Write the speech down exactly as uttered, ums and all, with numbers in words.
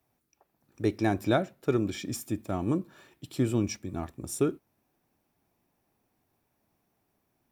Beklentiler tarım dışı istihdamın iki yüz on üç bin artması,